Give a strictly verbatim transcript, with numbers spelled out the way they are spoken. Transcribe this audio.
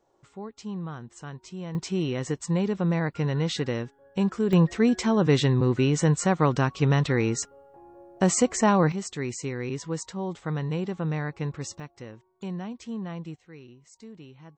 fourteen months on T N T as its Native American initiative, including three television movies and several documentaries. A six-hour history series was told from a Native American perspective. In nineteen ninety-three, Studi had